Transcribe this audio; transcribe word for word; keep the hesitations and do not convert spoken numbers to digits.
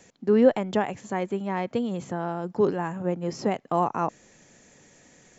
do you enjoy exercising ya I think it's uh good lah when you sweat all out